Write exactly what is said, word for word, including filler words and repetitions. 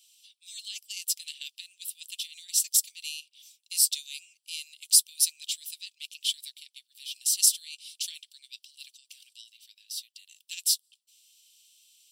More likely it's going to happen with what the January sixth committee is doing in exposing the truth of it, making sure there can't be revisionist history, trying to bring about political accountability for those who did it. That's